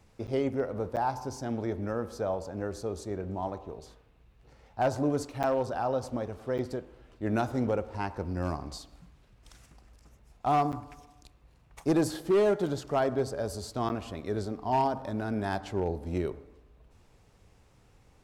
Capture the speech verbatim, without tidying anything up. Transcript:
behavior of a vast assembly of nerve cells and their associated molecules. As Lewis Carroll's Alice might have phrased it, you're nothing but a pack of neurons. Um, it is fair to describe this as astonishing. It is an odd and unnatural view.